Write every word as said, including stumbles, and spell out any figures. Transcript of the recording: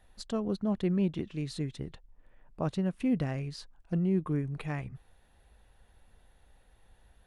Master was not immediately suited, but in a few days a new groom came.